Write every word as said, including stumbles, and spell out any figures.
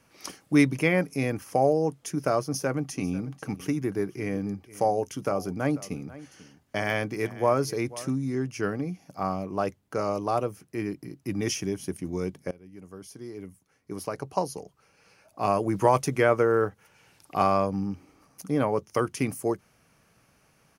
We began in fall two thousand seventeen, completed it in fall two thousand nineteen, and it was a two-year journey, uh, like a lot of I- initiatives, if you would, at a university. It, it was like a puzzle. Uh, we brought together, um, you know, thirteen, fourteen